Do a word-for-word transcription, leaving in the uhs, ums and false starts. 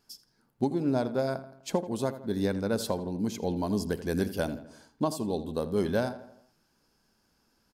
Bugünlerde çok uzak bir yerlere savrulmuş olmanız beklenirken nasıl oldu da böyle